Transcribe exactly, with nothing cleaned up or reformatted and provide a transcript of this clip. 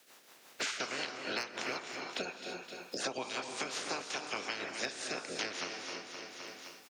Sur la cloche zéro neuf cent quatre-vingt-dix